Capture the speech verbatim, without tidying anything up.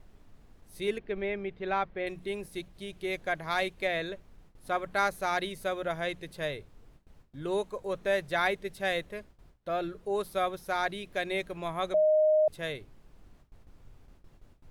सिल्कमे Mithila painting सिक्कीके कढ़ाइ कयल सभटा साड़ीसभ रहैत छै, लोक ओतय जाइत छथि तऽ ओसभ साड़ी कनेक महग छै।